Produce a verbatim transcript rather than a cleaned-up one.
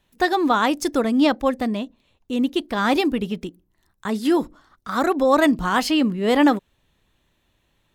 പുസ്തകം വായിച്ചു തുടങ്ങിയപ്പോൾ തന്നെ എനിക്ക് കാര്യം പിടികിട്ടി. അയ്യോ, അറുബോറൻ ഭാഷയും വിവരണവും!